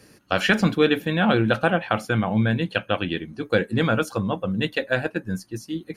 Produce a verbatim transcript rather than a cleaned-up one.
Ɣef ciṭ n twalafin-a, ur ilaq ara lḥerṣ amaɛumani k aql-aɣ gar imdukkal, limmer ad txedmeḍ am nekk ahat ad d-neskasi akteṛ.